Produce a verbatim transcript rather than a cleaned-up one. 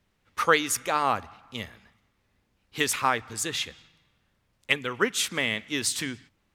praise God in his high position. And the rich man is to